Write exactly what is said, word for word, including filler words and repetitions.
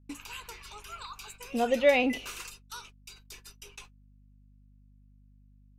Another drink.